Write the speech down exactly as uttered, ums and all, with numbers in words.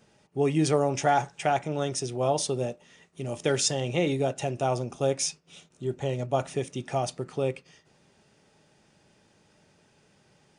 We'll use our own tra tracking links as well, so that, you know, if they're saying, hey, you got ten thousand clicks, you're paying a buck fifty cost per click,